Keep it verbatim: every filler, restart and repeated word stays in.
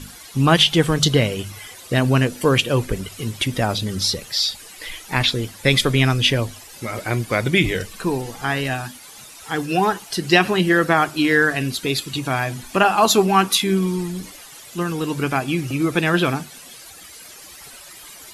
Much different today than when it first opened in two thousand six. Ashley, thanks for being on the show. Well, I'm glad to be here. Cool. I uh, I want to definitely hear about E R and Space fifty-five, but I also want to learn a little bit about you. You grew up in Arizona.